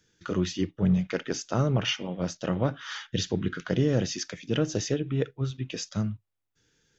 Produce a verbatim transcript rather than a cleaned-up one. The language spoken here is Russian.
Грузия, Япония, Кыргызстан, Маршалловы Острова, Республика Корея, Российская Федерация, Сербия, Узбекистан.